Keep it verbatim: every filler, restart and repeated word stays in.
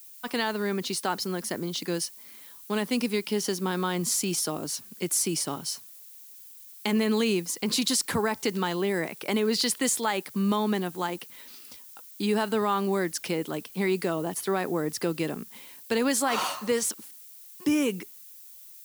Walking out of the room and she stops and looks at me and she goes, when I think of your kisses, my mind seesaws. It's seesaws. And then leaves. And she just corrected my lyric. And it was just this like moment of like, you have the wrong words, kid. Like, here you go. That's the right words. Go get them. But it was like this big